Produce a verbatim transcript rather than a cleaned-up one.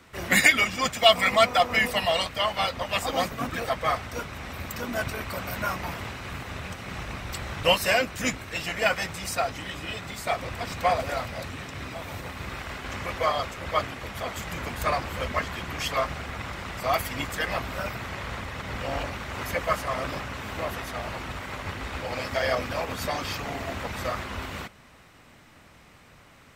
Mais le jour où tu vas vraiment taper une femme à l'autre, on va, on va se rendre compte de ta part. Que maître est condamné à mort. Donc c'est un truc, et je lui avais dit ça, je lui, je lui ai dit ça. Donc quand je parle avec la femme, tu ne peux pas, tu peux pas tout comme ça, tu tout comme ça là, mon frère. Moi je te touche là, ça va finir très mal. Donc ne fais pas ça, non. Pourquoi on fait ça, non? On est gaillard, on est, on le sent chaud comme ça.